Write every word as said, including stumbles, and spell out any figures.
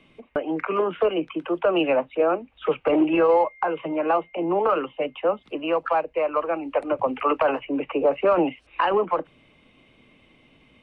Incluso el Instituto de Migración suspendió a los señalados en uno de los hechos y dio parte al órgano interno de control para las investigaciones. Algo importante